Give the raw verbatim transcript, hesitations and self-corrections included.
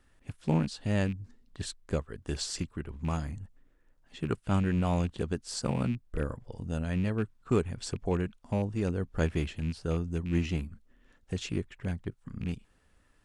If Florence had discovered this secret of mine, I should have found her knowledge of it so unbearable that I never could have supported all the other privations of the regime that she extracted from me.